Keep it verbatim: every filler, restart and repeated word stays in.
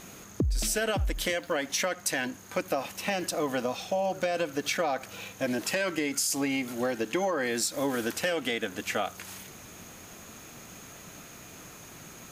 To set up the Camp-Rite truck tent, put the tent over the whole bed of the truck and the tailgate sleeve where the door is over the tailgate of the truck.